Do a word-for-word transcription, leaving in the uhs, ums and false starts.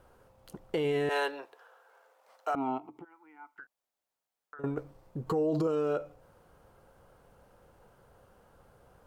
And um, apparently after Golda